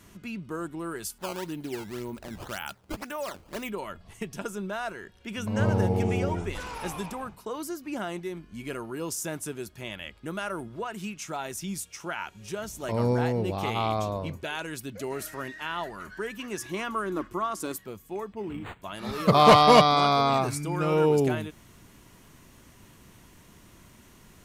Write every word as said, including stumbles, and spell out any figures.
B burglar is funneled into a room and crap. Pick a door, any door, it doesn't matter, because none of them can be opened. As the door closes behind him, you get a real sense of his panic. No matter what he tries, he's trapped, just like oh, a rat in a wow. cage. He batters the doors for an hour, breaking his hammer in the process before police finally arrive. Uh, Luckily, the store no. owner was kind of